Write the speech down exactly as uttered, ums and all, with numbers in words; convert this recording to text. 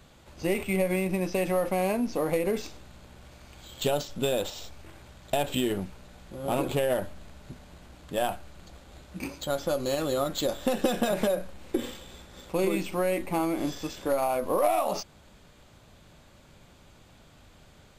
Zeke, you have anything to say to our fans or haters? Just this. F you. Uh, I don't care. Yeah. Trying to sound manly, aren't you? Please rate, comment, and subscribe, or else!